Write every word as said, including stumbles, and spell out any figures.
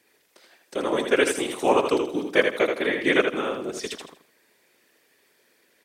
То е много интересно и хората около теб как реагират на, на всичко.